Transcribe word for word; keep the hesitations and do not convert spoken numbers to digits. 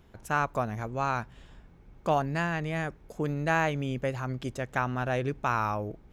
ทราบก่อนนะครับว่าก่อนหน้านี้คุณได้มีไปทำกิจกรรมอะไรหรือเปล่า